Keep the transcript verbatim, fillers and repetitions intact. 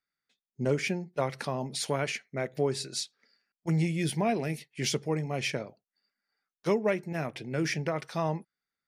notion.com slash macvoices. When you use my link, you're supporting my show. Go right now to notion.com